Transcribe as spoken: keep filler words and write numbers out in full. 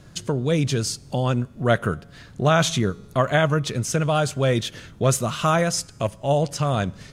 for wages on record. Last year, our average incentivized wage was the highest of all time